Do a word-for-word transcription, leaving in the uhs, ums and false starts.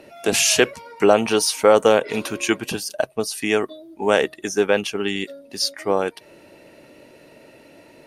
The ship plunges further into Jupiter's atmosphere, where it is eventually destroyed.